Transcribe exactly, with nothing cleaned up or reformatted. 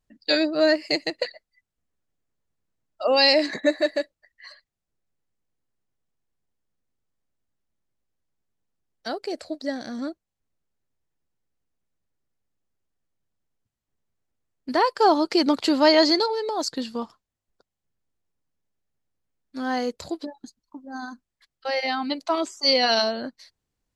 Je- Ouais. Ouais. Ah, ok, trop bien. Uhum. D'accord, ok. Donc tu voyages énormément, à ce que je vois. Ouais, trop bien, c'est trop bien. Ouais, en même temps, c'est euh,